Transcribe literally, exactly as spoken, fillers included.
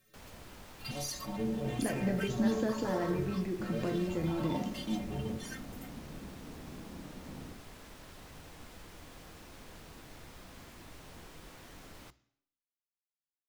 Like the businesses lah, like maybe build companies and all that.